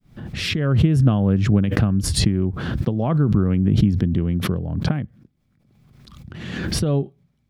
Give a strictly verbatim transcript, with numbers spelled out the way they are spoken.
share his knowledge when it comes to the lager brewing that he's been doing for a long time. So